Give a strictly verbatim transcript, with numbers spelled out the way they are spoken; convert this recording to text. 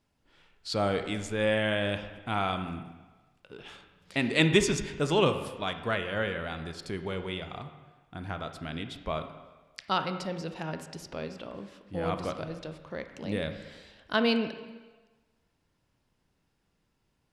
So is there, um, and and this is, there's a lot of like grey area around this too, where we are and how that's managed, but... Uh, in terms of how it's disposed of or yeah, disposed got, of correctly. Yeah. I mean,